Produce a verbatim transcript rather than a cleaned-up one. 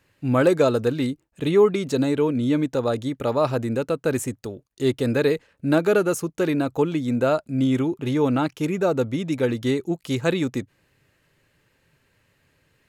ಮಳೆಗಾಲದಲ್ಲಿ, Rio D Janeiro ನಿಯಮಿತವಾಗಿ ಪ್ರವಾಹದಿಂದ ತತ್ತರಿಸಿತ್ತು, ಏಕೆಂದರೆ ನಗರದ ಸುತ್ತಲಿನ ಕೊಲ್ಲಿಯಿಂದ ನೀರು ರಿಯೊನ ಕಿರಿದಾದ ಬೀದಿಗಳಿಗೆ ಉಕ್ಕಿ ಹರಿಯುತ್ತಿತ್ತು.